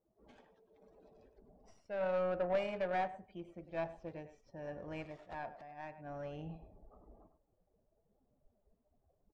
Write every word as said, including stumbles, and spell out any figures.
So the way the recipe suggested is to lay this out diagonally.